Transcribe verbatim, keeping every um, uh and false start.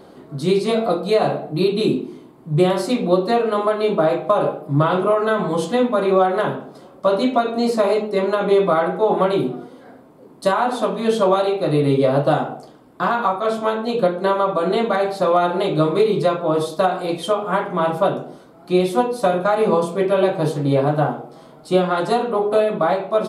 जे जे अगियार D D ब्यासी बोतेर नंबरनी bike पर માંગરોળના મુસ્લિમ પરિવારના પતિ પત્ની સહિત તેમના બે બાળકો મળી ચાર સભ્યો સવારી કરી રહ્યા હતા। આ અકસ્માતની ઘટનામાં બંને બાઇક સવારને ગંભીર ઈજા પહોંચતા એકસો આઠ મારફત કેશોદ સરકારી હોસ્પિટલે ખસેડ્યા હતા, જ્યાં હાજર ડોક્ટરે બાઇક પર